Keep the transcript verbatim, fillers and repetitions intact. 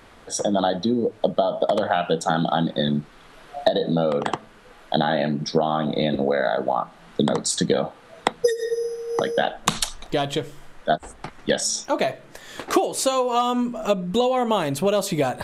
And then I do about the other half of the time I'm in edit mode and I am drawing in where I want the notes to go. Like that. Gotcha. That's, yes. Okay. Cool. So um, uh, blow our minds. What else you got?